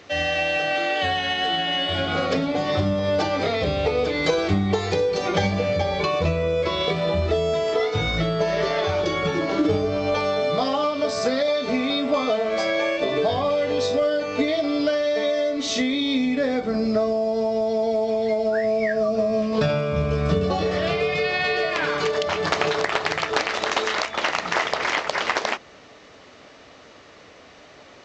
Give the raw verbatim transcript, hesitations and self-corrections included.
Mama said he was the hardest working man she'd ever known.